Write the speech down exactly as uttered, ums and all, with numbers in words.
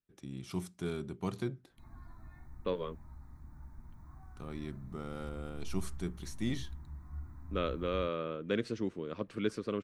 دلوقتي شفت ديبارتد؟ طبعا. طيب، آه، شفت برستيج؟ لا، ده ده نفسي اشوفه، احطه في الليسته بس انا